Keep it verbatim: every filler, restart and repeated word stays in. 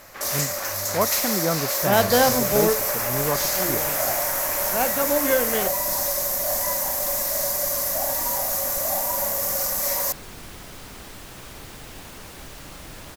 And what can we understand from the basics of New Rocketeer? Now come over here a minute.